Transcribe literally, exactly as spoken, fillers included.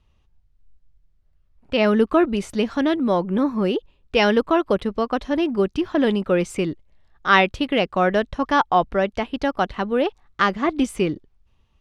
তেওঁলোকৰ বিশ্লেষণত মগ্ন হৈ তেওঁলোকৰ কথোপকথনে গতি সলনি কৰিছিল। আৰ্থিক ৰেকৰ্ডত থকা অপ্ৰত্যাশিত কথাবোৰে আঘাত দিছিল।